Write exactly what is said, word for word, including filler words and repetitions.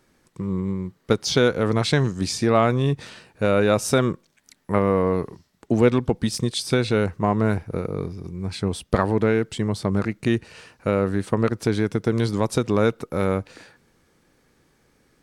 Petře, v našem vysílání já jsem uvedl po písničce, že máme našeho zpravodaje přímo z Ameriky. Vy v Americe žijete téměř dvacet let.